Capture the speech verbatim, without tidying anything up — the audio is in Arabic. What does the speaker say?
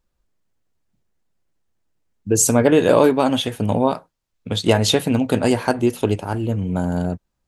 بس مجال الاي اي بقى انا شايف ان هو مش يعني شايف ان ممكن اي حد يدخل يتعلم